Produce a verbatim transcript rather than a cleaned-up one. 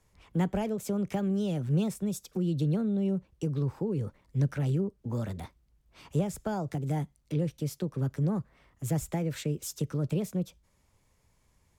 Направился он ко мне в местность уединенную и глухую на краю города. Я спал, когда легкий стук в окно, заставивший стекло треснуть,